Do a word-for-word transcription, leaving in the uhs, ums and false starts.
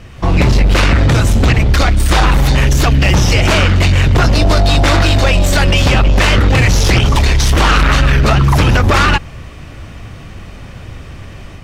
I'll get your campus when it cuts off, so does your head. Boogie woogie woogie waits under your bed when I shake, spot, run through the bottom.